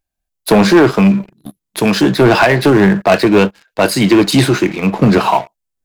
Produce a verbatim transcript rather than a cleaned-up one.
总是很总是就是还是就是把这个把自己这个激素水平控制好，